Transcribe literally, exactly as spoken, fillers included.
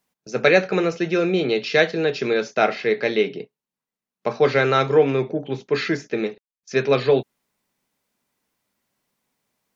За порядком она следила менее тщательно, чем ее старшие коллеги. Похожая на огромную куклу с пушистыми, светло-желтыми